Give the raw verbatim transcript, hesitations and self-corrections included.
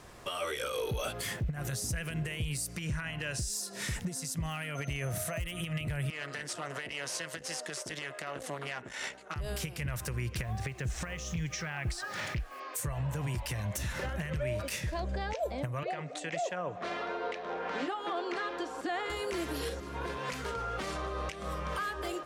Mario. Another seven days behind us. This is Mario Radio. Friday evening are here on Dance One Radio, San Francisco studio, California. I'm kicking off the weekend with the fresh new tracks from the weekend and week. And welcome to the show. No, I'm not the same, nigga.